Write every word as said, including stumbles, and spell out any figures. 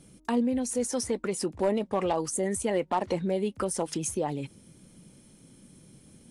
Al menos eso se presupone por la ausencia de partes médicos oficiales.